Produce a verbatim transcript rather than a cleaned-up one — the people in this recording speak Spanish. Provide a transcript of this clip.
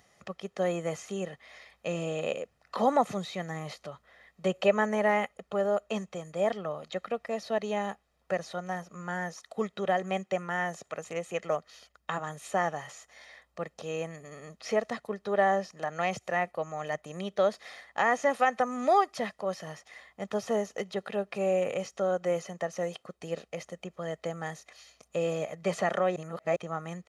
un poquito y decir, eh, ¿cómo funciona esto? ¿De qué manera puedo entenderlo? Yo creo que eso haría personas más culturalmente más, por así decirlo, avanzadas, porque en ciertas culturas, la nuestra, como latinitos, hace falta muchas cosas. Entonces, yo creo que esto de sentarse a discutir este tipo de temas eh, desarrolla activamente